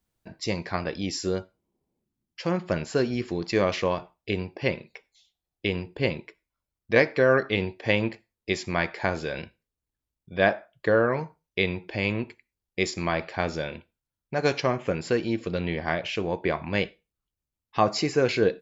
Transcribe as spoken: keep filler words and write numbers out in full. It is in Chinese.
健康的意思。穿粉色衣服就要说 in pink, in pink. That girl in pink is my cousin. That girl in pink is my cousin. 那个穿粉色衣服的女孩是我表妹。好，气色是